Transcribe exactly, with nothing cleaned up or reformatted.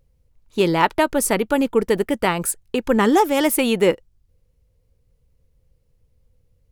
என் லேப்டாப்ப சரி பண்ணி கொடுத்ததுக்கு தேங்க்ஸ். இப்ப நல்லா வேலை செய்யுது.